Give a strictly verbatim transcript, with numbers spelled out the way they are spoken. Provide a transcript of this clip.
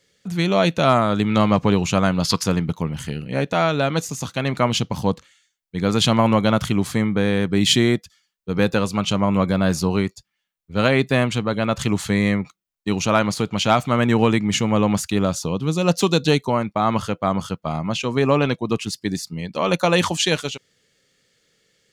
והיא לא הייתה למנוע מהפועל ירושלים לעשות סלים בכל מחיר, היא הייתה לאמץ את השחקנים כמה שפחות, בגלל זה שאמרנו הגנת חילופים באישית, וביתר הזמן שאמרנו הגנה אזורית, וראיתם שבהגנת חילופים, ירושלים עשו את מה שאף מאמן יורוליג משום מה לא משכיל לעשות, וזה לצוד את ג'יי כהן פעם אחרי פעם אחרי פעם, מה שהוביל לא לנקודות של ספידי סמית, או לקלעי חופשי אחרי ש...